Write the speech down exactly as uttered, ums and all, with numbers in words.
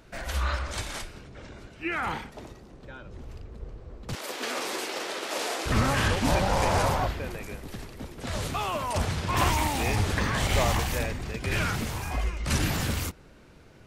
Yeah. Got him. That nigga. Oh, oh. Garbage ass nigga.